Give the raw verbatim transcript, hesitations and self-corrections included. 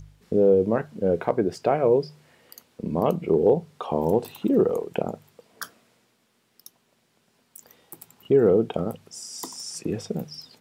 the mark, uh, copy the styles module called hero dot hero dot C S S.